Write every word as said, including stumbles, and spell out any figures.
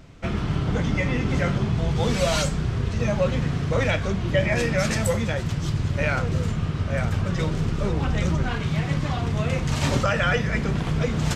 Cái chuyện này cái đầu mỗi người chỉ là mỗi cái mỗi này tôi cái này nó nó mỗi cái này đây à đây à nó chịu tôi tôi tôi tay này anh tôi